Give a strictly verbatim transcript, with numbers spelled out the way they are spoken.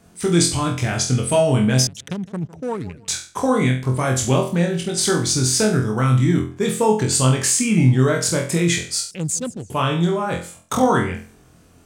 For this podcast and the following message come from Corient. Corient provides wealth management services centered around you. They focus on exceeding your expectations and simplifying your life. Corient.